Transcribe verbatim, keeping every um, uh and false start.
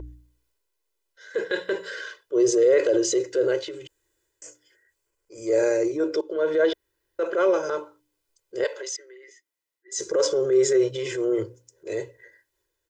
Pois é, cara, eu sei que tu é nativo de... E aí eu tô com uma viagem pra lá, né, pra esse mês, esse próximo mês aí de junho, né?